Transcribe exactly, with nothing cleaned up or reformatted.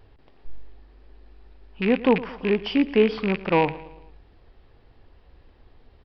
ютуб включи песню про